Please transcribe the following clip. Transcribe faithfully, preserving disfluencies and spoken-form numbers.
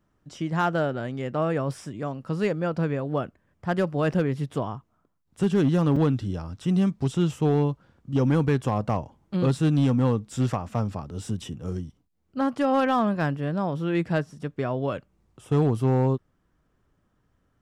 其他的人也都有使用，可是也没有特别问，他就不会特别去抓。这就一样的问题啊，今天不是说有没有被抓到，嗯、而是你有没有知法犯法的事情而已。那就会让人感觉，那我是不是一开始就不要问？所以我说，